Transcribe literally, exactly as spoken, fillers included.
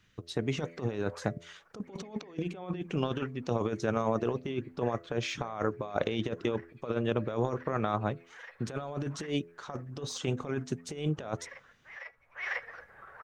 হচ্ছে বিষাক্ত হয়ে যাচ্ছে। তো প্রথমত ওইদিকে আমাদের একটু নজর দিতে হবে যেন আমাদের অতিরিক্ত মাত্রায় সার বা এই জাতীয় উপাদান যেন ব্যবহার করা না হয়, যেন আমাদের যে এই খাদ্য শৃঙ্খলের যে চেইনটা আছে